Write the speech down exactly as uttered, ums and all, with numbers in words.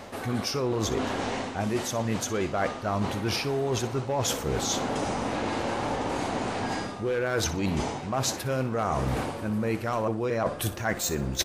controls it, and it's on its way back down to the shores of the Bosphorus. Whereas we must turn round and make our way up to Taksim's.